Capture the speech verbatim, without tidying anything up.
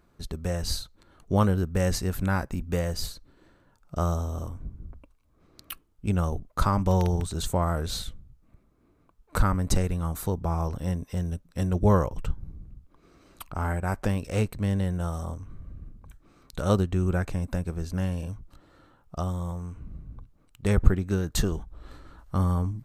is the best, one of the best, if not the best, uh, you know, combos as far as commentating on football in, in the, in the world. All right. I think Aikman and, um, the other dude, I can't think of his name. Um, they're pretty good too. Um,